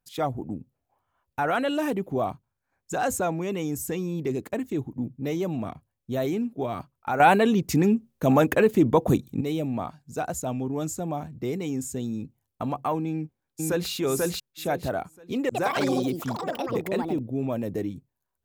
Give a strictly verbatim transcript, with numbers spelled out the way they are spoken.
sha hudu. A ranar Lahadi kuwa za a samu yanayin sanyi daga ƙarfe hudu na yamma, yayin kuwa a ranar Litinin kamar ƙarfe bakwai na yamma za a samu ruwan sama da yanayin sanyi a ma'aunin Celsius sha tara, inda za a yayyafi da ƙarfe goma na dare.